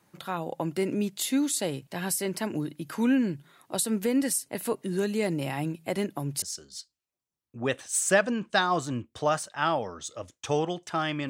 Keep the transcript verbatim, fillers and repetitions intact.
om den MeToo-sag, der har sendt ham ud i kulden, og som ventes at få yderligere næring af den omtalte. With seven thousand plus hours of total time in